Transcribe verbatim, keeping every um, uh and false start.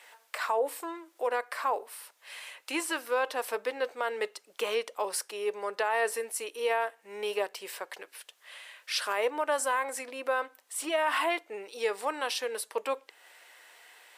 kaufen oder Kauf. Diese Wörter verbindet man mit Geld ausgeben und daher sind sie eher negativ verknüpft. Schreiben oder sagen Sie lieber, Sie erhalten Ihr wunderschönes Produkt